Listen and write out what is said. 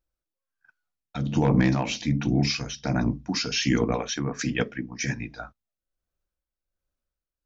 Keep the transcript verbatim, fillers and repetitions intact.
Actualment els títols estan en possessió de la seva filla primogènita.